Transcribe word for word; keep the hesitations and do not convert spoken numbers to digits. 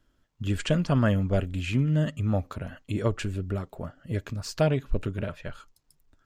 "Dziewczęta mają wargi zimne i mokre i oczy wyblakłe, jak na starych fotografiach."